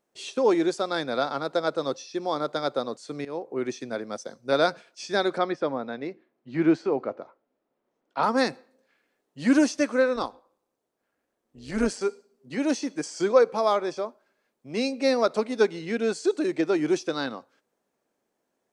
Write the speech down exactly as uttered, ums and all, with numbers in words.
人を許さないなら、あなた方の父もあなた方の罪をお許しになりません。だから、父なる神様は何？許すお方。アメン。許してくれるの。許す。許しってすごいパワーあるでしょ？人間は時々許すというけど許してないの。